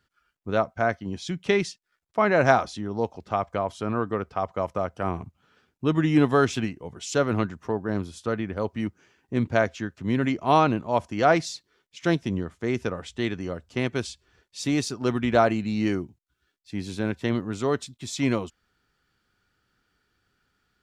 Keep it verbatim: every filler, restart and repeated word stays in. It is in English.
without packing a suitcase? Find out how. See your local Topgolf center or go to top golf dot com. Liberty University, over seven hundred programs of study to help you impact your community on and off the ice. Strengthen your faith at our state-of-the-art campus. See us at liberty dot e d u. Caesars Entertainment Resorts and Casinos.